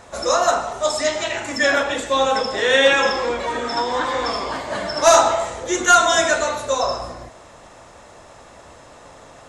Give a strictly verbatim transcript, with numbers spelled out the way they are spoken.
Escola? Você é aquele que veio na pistola do teu. Ó, que tamanho que é a tua pistola?